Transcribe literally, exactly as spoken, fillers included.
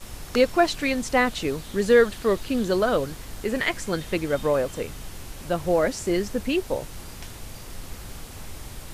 The equestrian statue, reserved for kings alone, is an excellent figure of royalty. The horse is the people.